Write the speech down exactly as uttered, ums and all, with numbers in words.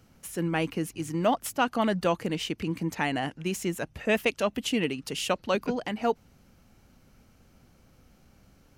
Makers is not stuck on a dock in a shipping container. This is a perfect opportunity to shop local and help